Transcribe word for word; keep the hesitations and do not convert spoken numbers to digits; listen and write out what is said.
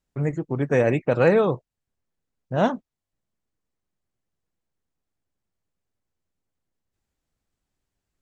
करने की पूरी तैयारी कर रहे हो? हाँ।